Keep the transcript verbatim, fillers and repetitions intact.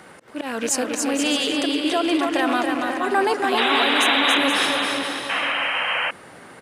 कुराहरू छ मैले एकदम विरलै मात्रामा पढ्न नै पाइनँ अहिलेसम्म।